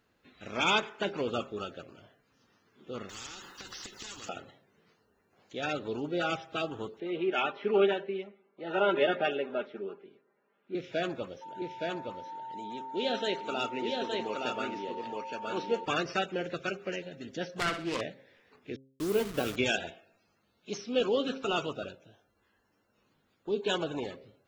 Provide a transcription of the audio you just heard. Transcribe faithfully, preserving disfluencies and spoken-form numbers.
रात तक रोजा पूरा करना है। तो रात तक से क्या मुराद है? क्या गुरूब आफ्ताब होते ही रात शुरू हो जाती है या जरा अंधेरा फैलने के बाद शुरू होती है? ये फहम का मसला ये फहम का मसला है। ये कोई ऐसा इख्तलाफ नहीं, ऐसा इख्तलाफ बांध दिया जाए मोर्चा बांध, उसमें पांच सात मिनट का फर्क पड़ेगा। दिलचस्प बात यह है कि सूरज ढल गया है, इसमें रोज इख्तलाफ होता रहता है, कोई क़यामत नहीं आती।